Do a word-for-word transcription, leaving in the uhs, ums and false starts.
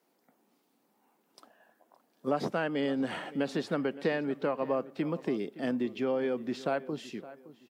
Last time in message number ten, we talked about Timothy and the joy of discipleship.